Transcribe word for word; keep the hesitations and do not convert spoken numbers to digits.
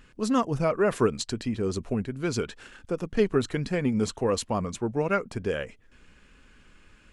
was not without reference to Tito's appointed visit that the papers containing this correspondence were brought out today.